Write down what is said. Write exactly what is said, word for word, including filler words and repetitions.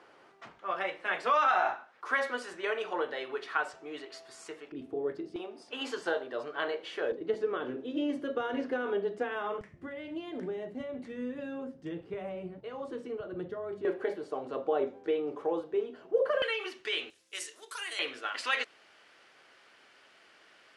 Oh, hey, thanks. Ah! Christmas is the only holiday which has music specifically for it, it seems. Easter certainly doesn't, and it should. Just imagine, Easter Bunny's coming to town, bringing with him tooth decay. It also seems like the majority of Christmas songs are by Bing Crosby. What kind of name is Bing? Is it, what kind of name is that? It's like a